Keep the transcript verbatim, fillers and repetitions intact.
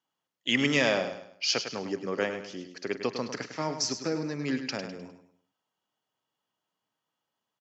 I mnie, szepnął jednoręki, który dotąd trwał w zupełnym milczeniu.